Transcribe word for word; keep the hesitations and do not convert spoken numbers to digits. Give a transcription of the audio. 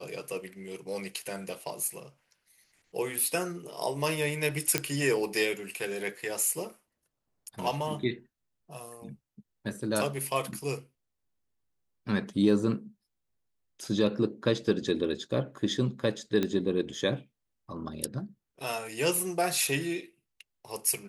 ya da bilmiyorum on ikiden de fazla. O yüzden Almanya yine bir tık iyi o diğer ülkelere kıyasla. Evet. Ama Peki aa, mesela, tabii farklı. evet, yazın sıcaklık kaç derecelere çıkar? Kışın kaç derecelere düşer Almanya'da? Aa, yazın ben şeyi hatırlıyorum.